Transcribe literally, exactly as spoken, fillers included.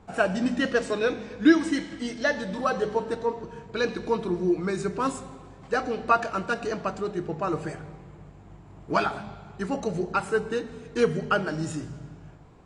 sa dignité personnelle. Lui aussi, il a le droit de porter plainte contre vous. Mais je pense, en tant qu'un patriote, il ne peut pas le faire. Voilà. Il faut que vous acceptez et vous analysez.